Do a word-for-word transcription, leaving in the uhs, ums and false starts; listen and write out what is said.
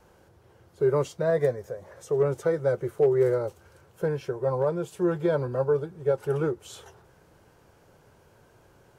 so you don't snag anything. So we're going to tighten that before we uh, finish it. We're going to run this through again. Remember that you got your loops.